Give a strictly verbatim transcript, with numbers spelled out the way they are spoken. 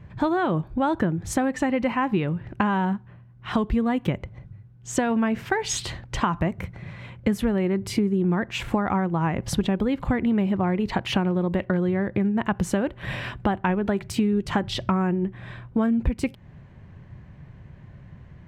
Hello, welcome. So excited to have you. Uh, hope you like it. So my first topic is related to the March for Our Lives, which I believe Courtney may have already touched on a little bit earlier in the episode, but I would like to touch on one particular